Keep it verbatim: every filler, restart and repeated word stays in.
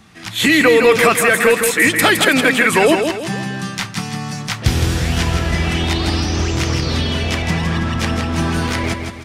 ヒーローの活躍を追体験できるぞ。